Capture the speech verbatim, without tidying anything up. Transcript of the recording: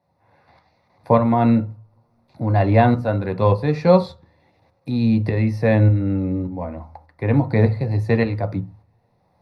forman una alianza entre todos ellos y te dicen, bueno, queremos que dejes de ser el capitán